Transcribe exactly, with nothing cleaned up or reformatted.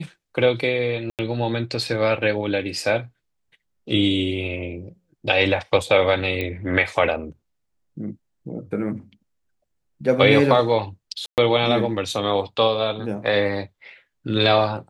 Creo que en algún momento se va a regularizar y de ahí las cosas van a ir mejorando. Mm, bueno, tenemos- Ya pues, Oye, Negro, Joaco, súper buena la dime, conversa, me gustó dar ya. eh, la-